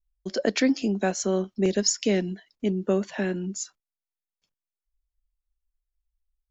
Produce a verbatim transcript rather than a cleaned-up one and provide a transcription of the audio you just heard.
He held a drinking vessel made of skin in both hands.